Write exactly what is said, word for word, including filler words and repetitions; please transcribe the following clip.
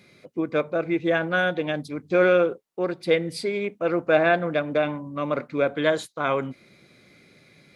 Bu Doktor Viviana dengan judul Urgensi Perubahan Undang-Undang Nomor dua belas Tahun